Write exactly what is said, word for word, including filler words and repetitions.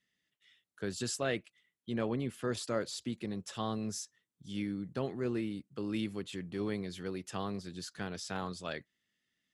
Because just like, you know, when you first start speaking in tongues, you don't really believe what you're doing is really tongues. It just kind of sounds like